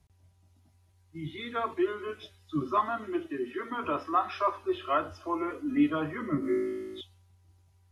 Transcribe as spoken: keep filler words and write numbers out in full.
Die Jeder bildet zusammen mit der Jümme das landschaftlich reizvolle Leder-Jümme-Gebiet.